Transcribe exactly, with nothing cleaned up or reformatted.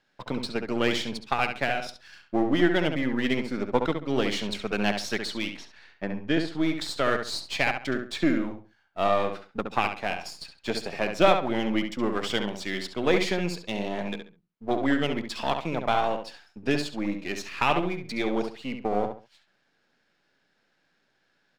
Welcome to the Galatians podcast, where we are going to be reading through the book of Galatians for the next six weeks. And this week starts chapter two of the podcast. Just a heads up, we're in week two of our sermon series, Galatians, and what we're going to be talking about this week is how do we deal with people